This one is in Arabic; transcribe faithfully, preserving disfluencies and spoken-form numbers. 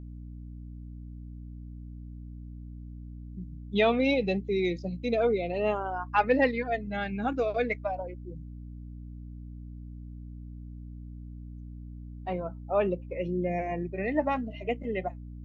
يومي ده انت سهلتيني قوي، يعني انا هعملها اليوم إن- النهارده واقول لك بقى رايي فيها. ايوه اقول لك ال- الجرانيلا بقى من الحاجات اللي